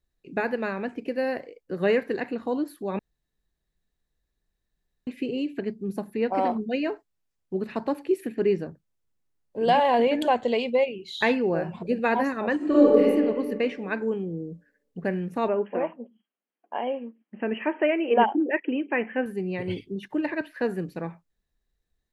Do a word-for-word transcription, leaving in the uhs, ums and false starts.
بعد ما عملت كده غيرت الاكل خالص وعملت فيه ايه، فجيت مصفياه كده من اه الميه وجيت حطاه في كيس في الفريزر. جيت لا، يعني يطلع بعدها تلاقيه بايش ايوه جيت بعدها ومحصص. عملته، تحس ان الرز بايش ومعجون و... وكان صعب قوي بصراحه. وحش. ايوه. فمش حاسه يعني ان لا، كل الاكل ينفع يتخزن، يعني مش كل حاجه بتتخزن بصراحه.